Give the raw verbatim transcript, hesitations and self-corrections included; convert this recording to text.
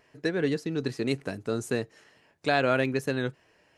Pero yo soy nutricionista, entonces, claro, ahora ingresé en el